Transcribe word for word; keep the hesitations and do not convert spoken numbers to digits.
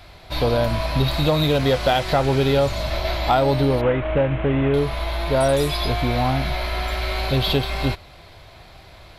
So then, this is only going to be a fast travel video. I will do a race then for you guys if you want. It's just...